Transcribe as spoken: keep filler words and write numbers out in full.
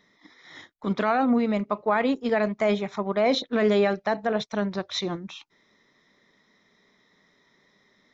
Controla el moviment pecuari i garanteix i afavoreix la lleialtat de les transaccions.